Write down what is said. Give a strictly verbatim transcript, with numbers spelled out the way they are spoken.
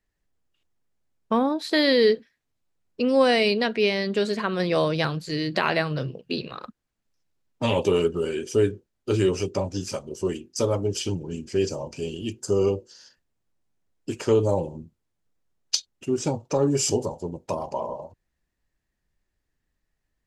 哦，是因为那边就是他们有养殖大量的牡蛎吗？哦，对对对，所以而且又是当地产的，所以在那边吃牡蛎非常的便宜，一颗一颗那种就像大约手掌这么大吧。